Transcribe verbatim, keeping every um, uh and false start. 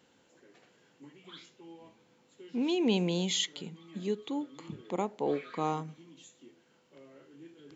мимимишки ютуб про паука